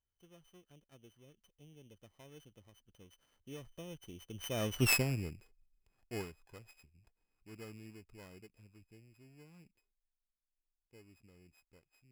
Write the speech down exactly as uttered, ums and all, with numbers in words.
The Russell and others wrote to England of the horrors of the hospitals. The authorities themselves were silent, or if questioned, would only reply that everything's all right. There was no inspection.